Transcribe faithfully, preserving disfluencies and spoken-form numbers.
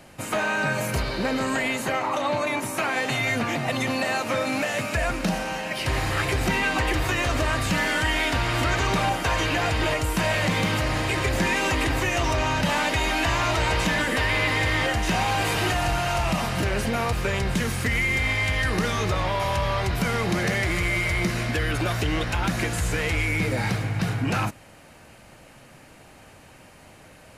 Fast memories are all inside you, and you never make them back. I can feel, I can feel that you're in through the world that did not make sense. You can feel, you can feel what I mean now that you're here. Just know there's nothing to fear along the way. There's nothing I could say. Nothing.